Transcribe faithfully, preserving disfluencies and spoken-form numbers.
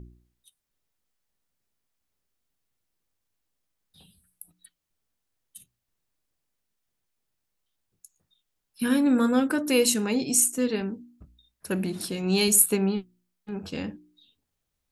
Yani Manavgat'ta yaşamayı isterim. Tabii ki. Niye istemeyeyim ki?